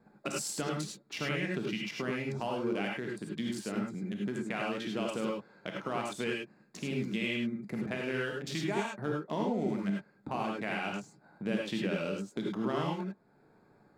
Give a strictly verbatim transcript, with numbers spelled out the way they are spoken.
a stunt trainer, so she trains Hollywood actors to do stunts and, and physicality. She's also a CrossFit Team Game competitor. And she's got her own podcast that she does, The Grown